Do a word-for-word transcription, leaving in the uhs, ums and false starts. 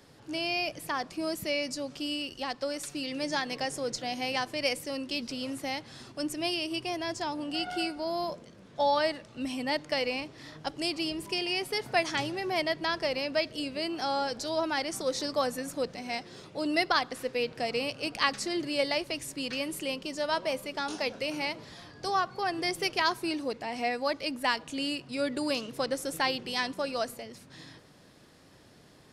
अपने साथियों से जो कि या तो इस फील्ड में जाने का सोच रहे हैं या फिर ऐसे उनके ड्रीम्स हैं, उनसे मैं यही कहना चाहूँगी कि वो और मेहनत करें अपने ड्रीम्स के लिए। सिर्फ पढ़ाई में मेहनत ना करें बट इवन जो हमारे सोशल कॉजेज़ होते हैं उनमें पार्टिसिपेट करें। एक एक्चुअल रियल लाइफ एक्सपीरियंस लें कि जब आप ऐसे काम करते हैं तो आपको अंदर से क्या फ़ील होता है, what exactly you are doing for the society and for yourself.